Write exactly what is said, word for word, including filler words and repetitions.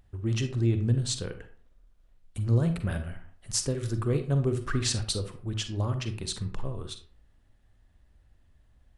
rigidly administered. In like manner, instead of the great number of precepts of which logic is composed,